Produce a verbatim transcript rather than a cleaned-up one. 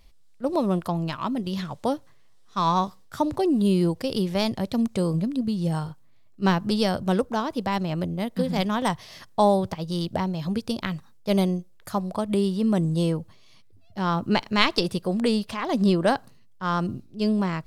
lúc mà mình còn nhỏ mình đi học á, họ không có nhiều cái event ở trong trường giống như bây giờ. Mà bây giờ mà lúc đó thì ba mẹ mình cứ uh-huh. thể nói là ô tại vì ba mẹ không biết tiếng Anh cho nên không có đi với mình nhiều. Uh, má, má chị thì cũng đi khá là nhiều đó. Uh, nhưng mà